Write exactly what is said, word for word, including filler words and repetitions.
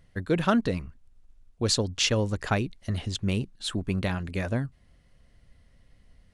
"Good hunting," whistled Chill the Kite and his mate, swooping down together.